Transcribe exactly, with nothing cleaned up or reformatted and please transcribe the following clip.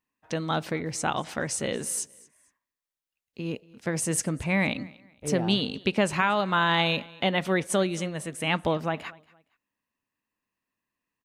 and love for yourself versus versus comparing to yeah. me. Because how am I, and if we're still using this example of like